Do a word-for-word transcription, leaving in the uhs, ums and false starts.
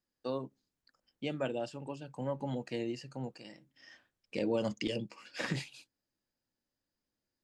todo. Y en verdad son cosas que uno como que dice como que, qué buenos tiempos.